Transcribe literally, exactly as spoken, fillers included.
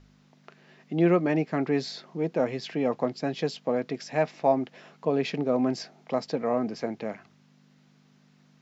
In Europe, many countries with a history of consensus politics have formed coalition governments clustered around the centre.